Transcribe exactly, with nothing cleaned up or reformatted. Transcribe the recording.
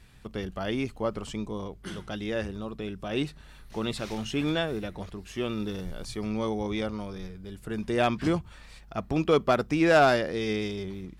norte del país, cuatro o cinco localidades del norte del país, con esa consigna de la construcción de hacia un nuevo gobierno de, del Frente Amplio. A punto de partida, eh,